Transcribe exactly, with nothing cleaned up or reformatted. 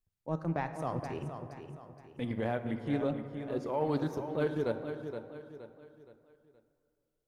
Welcome back, Salty. Thank you for having me, Keela. As always, it's a pleasure to